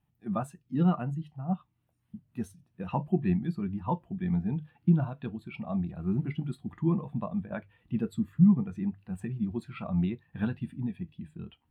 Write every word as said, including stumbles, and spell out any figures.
was ihrer Ansicht nach das Hauptproblem ist oder die Hauptprobleme sind innerhalb der russischen Armee. Also es sind bestimmte Strukturen offenbar am Werk, die dazu führen, dass eben tatsächlich die russische Armee relativ ineffektiv wird.